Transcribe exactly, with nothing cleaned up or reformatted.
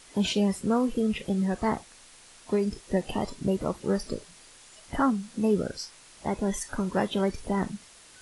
and she has no hinge in her bag," grinned the cat made of worsted. "Come, neighbors, let us congratulate them."